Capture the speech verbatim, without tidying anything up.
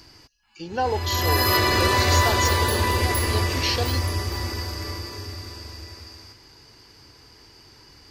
il naloxone, le sostanze che reagisce